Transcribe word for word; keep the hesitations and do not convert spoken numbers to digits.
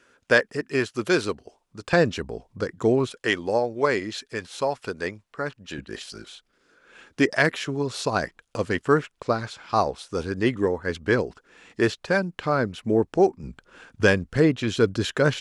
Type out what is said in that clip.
that it is the visible, the tangible, that goes a long ways in softening prejudices. The actual sight of a first-class house that a Negro has built is ten times more potent than pages of discussion